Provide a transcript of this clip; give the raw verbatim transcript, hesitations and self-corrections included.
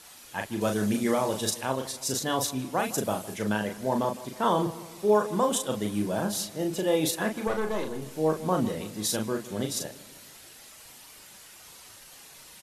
AccuWeather meteorologist Alex Sosnowski writes about the dramatic warm-up to come for most of the U S in today's AccuWeather Daily for Monday, December twenty-sixth.